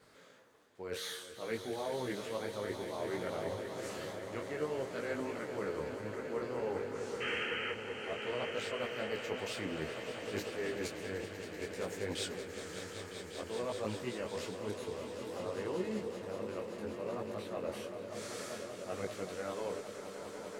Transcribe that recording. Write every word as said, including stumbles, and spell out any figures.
Pues habéis jugado y no sabéis que habéis jugado y ganado. Yo quiero tener un recuerdo, un recuerdo a todas las personas que han hecho posible este, este, este ascenso. A toda la plantilla, por supuesto, a la de hoy y a la de las temporadas pasadas, a nuestro entrenador,